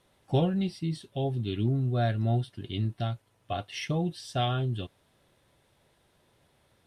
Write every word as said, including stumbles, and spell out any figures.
Cornices of the room were mostly intact, but showed signs of use.